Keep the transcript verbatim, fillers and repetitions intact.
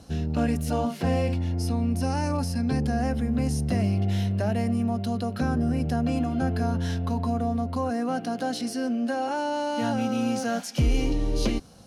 But it's all fake 存在を責めた every mistake 誰にも届かぬ痛みの中心の声はただ沈んだ闇にいざつき